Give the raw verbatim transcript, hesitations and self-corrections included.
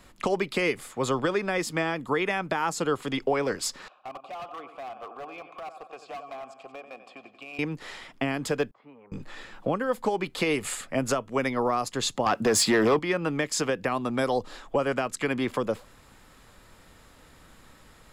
Colby Cave was a really nice man, great ambassador for the Oilers. I'm a Calgary fan, but really impressed with this young man's commitment to the game and to the team. I wonder if Colby Cave ends up winning a roster spot this year. He'll be in the mix of it down the middle, whether that's going to be for the